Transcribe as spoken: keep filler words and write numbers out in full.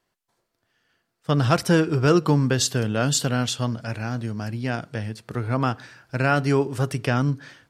Van harte welkom, beste luisteraars van Radio Maria, bij het programma Radio Vaticaan,